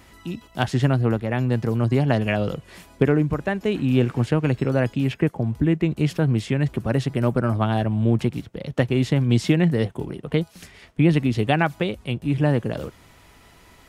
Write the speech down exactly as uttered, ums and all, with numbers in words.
y así se nos desbloquearán dentro de unos días la del grabador. Pero lo importante y el consejo que les quiero dar aquí es que completen estas misiones que parece que no, pero nos van a dar mucha X P. Estas que dicen misiones de descubrir, ¿ok? Fíjense que dice gana P en Isla de Creador.